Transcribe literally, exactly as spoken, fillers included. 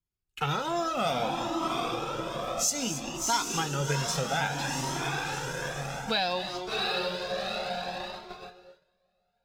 Ah! See, that might not have been so bad. Well...